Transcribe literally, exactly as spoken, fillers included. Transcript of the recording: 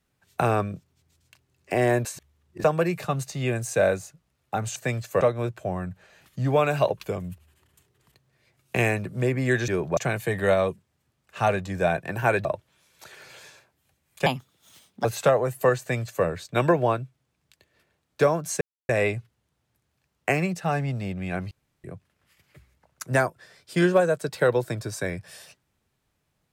Um, and somebody comes to you and says, I'm struggling with porn. You want to help them. And maybe you're just trying to figure out how to do that and how to do it. Okay. Let's start with first things first. Number one, don't say, anytime you need me, I'm here for you. Now, here's why that's a terrible thing to say.